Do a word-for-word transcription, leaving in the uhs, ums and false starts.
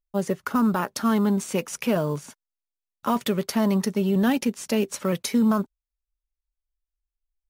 hours of combat time and six kills. After returning to the United States for a two-month